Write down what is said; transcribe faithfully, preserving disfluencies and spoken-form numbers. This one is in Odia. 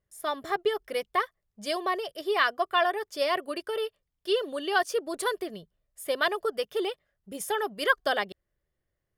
ସମ୍ଭାବ୍ୟ କ୍ରେତା, ଯେଉଁମାନେ ଏହି ଆଗକାଳର ଚେୟାରଗୁଡ଼ିକରେ କି ମୂଲ୍ୟ ଅଛି ବୁଝନ୍ତିନି, ସେମାନଙ୍କୁ ଦେଖିଲେ ଭୀଷଣ ବିରକ୍ତ ଲାଗେ।